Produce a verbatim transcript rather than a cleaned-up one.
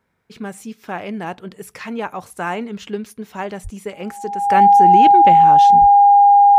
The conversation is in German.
massiv verändert. Und es kann ja auch sein, im schlimmsten Fall, dass diese Ängste das ganze Leben beherrschen.